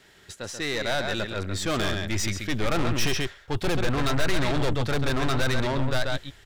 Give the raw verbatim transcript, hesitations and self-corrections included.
Stasera della trasmissione di Sigfrido Ranucci potrebbe non andare in onda o potrebbe non andare in onda